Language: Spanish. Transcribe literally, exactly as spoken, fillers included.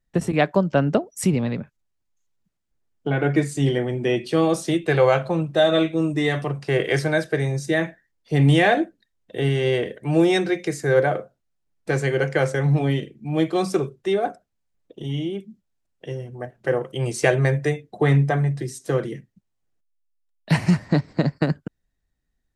Te seguía contando. Sí, dime, dime. Claro que sí, Lewin. De hecho, sí, te lo voy a contar algún día porque es una experiencia genial, eh, muy enriquecedora. Te aseguro que va a ser muy, muy constructiva. Y eh, bueno, pero inicialmente cuéntame tu historia.